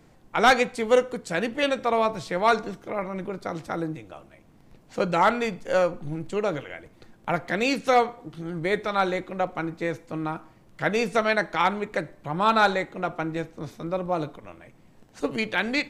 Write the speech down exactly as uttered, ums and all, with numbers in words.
అలాగే చివరకు చనిపోయిన తర్వాత శవాలు తీసుకురావడానికి కూడా చాలా ఛాలెంజింగ్గా ఉన్నాయి. సో దాన్ని చూడగలగాలి. అక్కడ కనీస వేతనాలు లేకుండా పనిచేస్తున్న, కనీసమైన కార్మిక ప్రమాణాలు లేకుండా పనిచేస్తున్న సందర్భాలు కూడా ఉన్నాయి. సో వీటన్నిటి